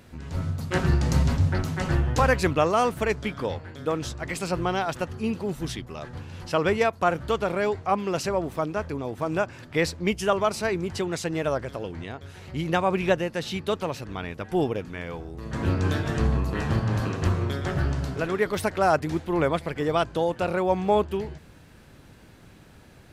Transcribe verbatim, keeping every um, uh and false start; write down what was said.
Per exemple, l'Alfred Picó. Doncs aquesta setmana ha estat inconfusible. Se'l veia per tot arreu amb la seva bufanda, té una bufanda que és mig del Barça i mitja una senyera de Catalunya. I anava brigadet així tota la setmaneta, pobret meu. La Núria Costa, clar, ha tingut problemes perquè ella va tot arreu amb moto.